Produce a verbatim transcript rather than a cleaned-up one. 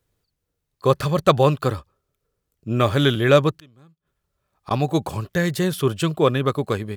କଥାବାର୍ତ୍ତା ବନ୍ଦ କର, ନହେଲେ ଲୀଳାବତୀ ମ୍ୟା'ମ୍ ଆମକୁ ଘଣ୍ଟାଏ ଯାଏଁ ସୂର୍ଯ୍ୟଙ୍କୁ ଅନେଇବାକୁ କହିବେ ।